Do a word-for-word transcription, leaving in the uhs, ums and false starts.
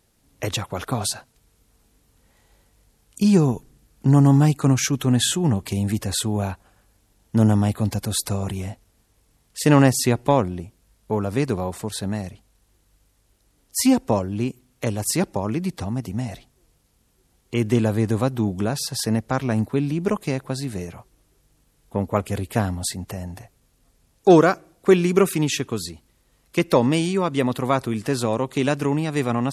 è già qualcosa. Io non ho mai conosciuto nessuno che in vita sua non ha mai contato storie, se non è zia Polly, o la vedova, o forse Mary. Zia Polly è la zia Polly di Tom e di Mary. E della vedova Douglas se ne parla in quel libro che è quasi vero. Con qualche ricamo, si intende. Ora, quel libro finisce così, che Tom e io abbiamo trovato il tesoro che i ladroni avevano nascosto